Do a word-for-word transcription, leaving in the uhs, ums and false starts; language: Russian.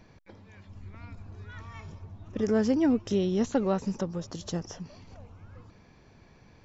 предложение окей я согласна с тобой встречаться